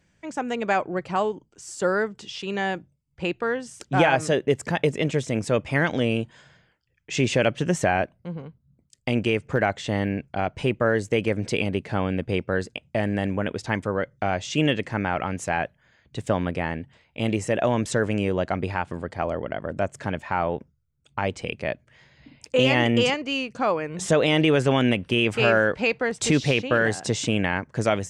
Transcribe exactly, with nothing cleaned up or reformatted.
Something about Raquel served Scheana papers. Um, yeah, so it's it's interesting. So apparently, she showed up to the set mm-hmm. and gave production uh, papers. They gave them to Andy Cohen, the papers, and then when it was time for uh, Scheana to come out on set to film again, Andy said, "Oh, I'm serving you like on behalf of Raquel or whatever." That's kind of how I take it. And, and Andy Cohen. So Andy was the one that gave, gave her papers two to papers Scheana. to Scheana because obviously.